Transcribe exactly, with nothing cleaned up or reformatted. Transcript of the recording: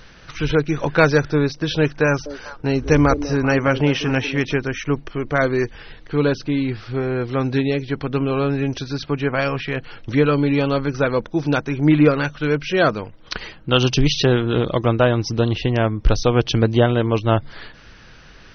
Przy wszelkich okazjach turystycznych teraz temat najważniejszy na świecie to ślub pary królewskiej w, w Londynie, gdzie podobno Londyńczycy spodziewają się wielomilionowych zarobków na tych milionach, które przyjadą. No rzeczywiście, oglądając doniesienia prasowe czy medialne, można